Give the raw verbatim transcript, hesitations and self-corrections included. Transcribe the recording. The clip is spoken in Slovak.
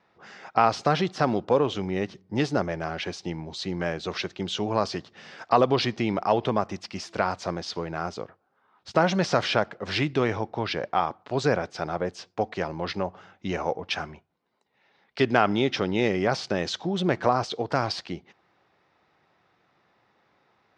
A snažiť sa mu porozumieť neznamená, že s ním musíme so všetkým súhlasiť, alebo že tým automaticky strácame svoj názor. Snažme sa však vžiť do jeho kože a pozerať sa na vec, pokiaľ možno jeho očami. Keď nám niečo nie je jasné, skúsme klásť otázky.